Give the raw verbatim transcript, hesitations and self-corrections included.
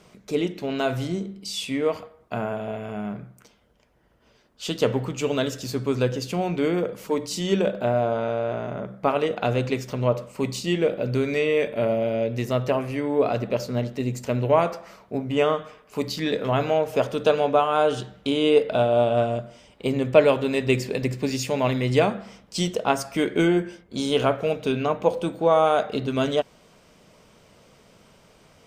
Quel est ton avis sur... euh, Je sais qu'il y a beaucoup de journalistes qui se posent la question de faut-il euh, parler avec l'extrême droite? Faut-il donner euh, des interviews à des personnalités d'extrême droite? Ou bien faut-il vraiment faire totalement barrage et, euh, et ne pas leur donner d'ex- d'exposition dans les médias, quitte à ce que eux ils racontent n'importe quoi et de manière